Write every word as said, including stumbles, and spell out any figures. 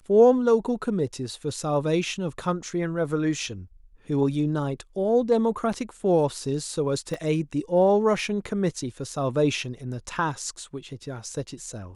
Form local committees for salvation of country and revolution, who will unite all democratic forces so as to aid the All-Russian Committee for Salvation in the tasks which it has set itself.